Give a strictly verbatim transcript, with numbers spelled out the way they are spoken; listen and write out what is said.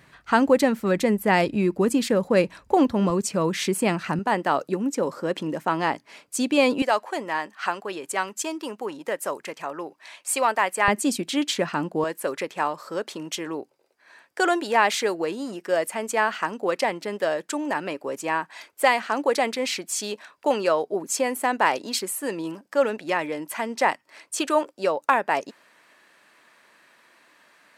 韩国政府正在与国际社会共同谋求实现韩半岛永久和平的方案，即便遇到困难，韩国也将坚定不移地走这条路。希望大家继续支持韩国走这条和平之路。哥伦比亚是唯一一个参加韩国战争的中南美国家，在韩国战争时期，共有五千三百一十四名哥伦比亚人参战，其中有二百